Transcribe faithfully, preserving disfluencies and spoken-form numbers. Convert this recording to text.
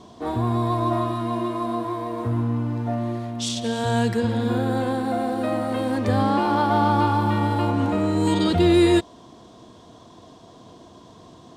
Chagrin d'amour du